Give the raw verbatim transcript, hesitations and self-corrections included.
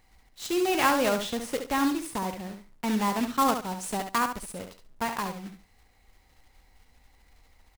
She made Alyosha sit down beside her, and Madame Holikov sat opposite by Ivan.